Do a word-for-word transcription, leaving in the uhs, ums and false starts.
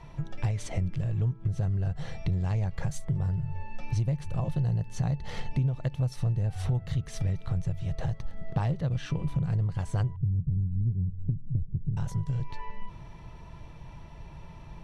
Eishändler, Lumpensammler, den Leierkastenmann. Sie wächst auf in einer Zeit, die noch etwas von der Vorkriegswelt konserviert hat, bald aber schon von einem rasanten Modernisierungsschub geblasen wird.